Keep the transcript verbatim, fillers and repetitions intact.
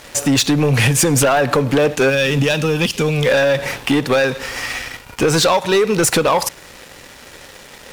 die Stimmung jetzt im Saal komplett äh, in die andere Richtung äh, geht, weil das ist auch Leben, das gehört auch